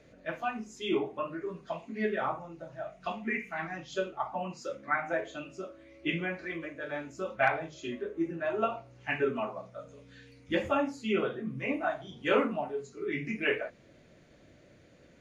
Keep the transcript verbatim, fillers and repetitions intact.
F I C O ಬಂದ್ಬಿಟ್ಟು ಒಂದು ಕಂಪನಿಯಲ್ಲಿ ಆಗುವಂತಹ complete financial accounts, transactions, inventory maintenance, balance sheet ಇದನ್ನೆಲ್ಲ ಹ್ಯಾಂಡಲ್ ಮಾಡುವಂತದ್ದು. ಎಫ್ ಐ ಸಿ ಒ ಅಲ್ಲಿ ಮೇನ್ ಆಗಿ ಎರಡು ಮಾಡ್ಯೂಲ್ಸ್ ಗಳು ಇಂಟಿಗ್ರೇಟ್ ಆಗಿದೆ.